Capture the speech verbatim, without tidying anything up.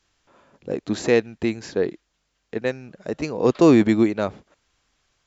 like to send things right and then I think auto will be good enough